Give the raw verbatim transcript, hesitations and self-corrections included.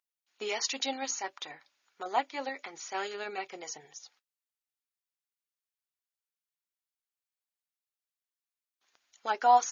The estrogen receptor, molecular and cellular mechanisms. Like all